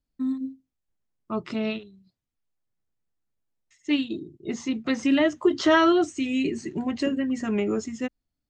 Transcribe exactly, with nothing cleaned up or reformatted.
Mm, ok, sí, sí, pues sí la he escuchado, sí, sí, muchos de mis amigos sí se